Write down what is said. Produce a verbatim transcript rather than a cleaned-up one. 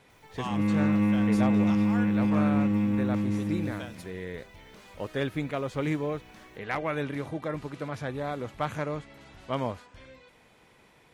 Se escucha el agua, el agua de la piscina de Hotel Finca Los Olivos, el agua del río Júcar un poquito más allá, los pájaros, vamos,